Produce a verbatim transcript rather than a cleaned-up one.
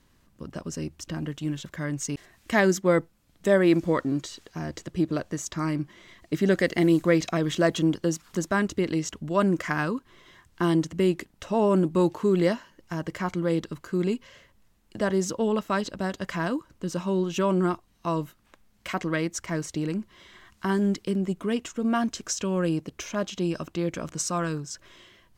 but that was a standard unit of currency. Cows were very important uh, to the people at this time. If you look at any great Irish legend, there's there's bound to be at least one cow, and the big Táin Bó Cúailnge, uh, the cattle raid of Cooley, that is all a fight about a cow. There's a whole genre of cattle raids, cow stealing. And in the great romantic story, The Tragedy of Deirdre of the Sorrows,